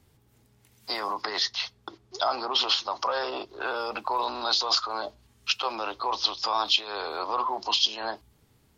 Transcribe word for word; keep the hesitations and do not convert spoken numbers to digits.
европейски. Ангел Русев ще направи рекорда на изтласкване. Що ме рекорд за това, че е върхово постижение.